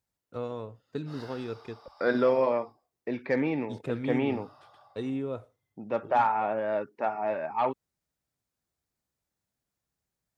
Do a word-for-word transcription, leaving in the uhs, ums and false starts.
آه، فيلم صغيّر كده. اللي هو الكامينو، الكامينو، الكامينو. أيوه. ده بتاع بتاع عو